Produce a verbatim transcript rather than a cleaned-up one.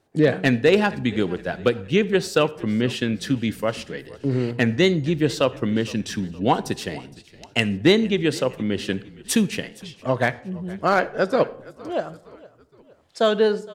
Yeah. And they have to be good with that. But give yourself permission to be frustrated. Mm-hmm. And then give yourself permission to want to change. And then give yourself permission to change. Okay. Mm-hmm. All right. That's dope. Yeah. So does